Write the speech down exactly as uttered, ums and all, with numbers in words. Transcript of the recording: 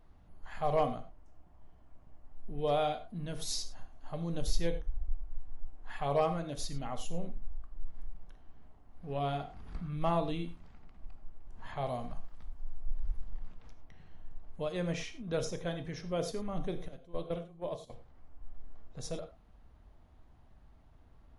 حرامة ونفس همو نفسيك حرامة نفسي معصوم ومالي حرامة وإيمش درس كاني بيشو باسي وما انكر كات وأقرب بو أصل لسلا